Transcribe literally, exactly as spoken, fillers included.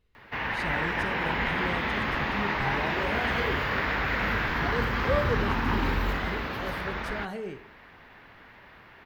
शाळेच्या ग्रंथालयाची स्थिती भयावह आहे. ती फारच अव्यवस्थित आणि अस्वच्छ आहे.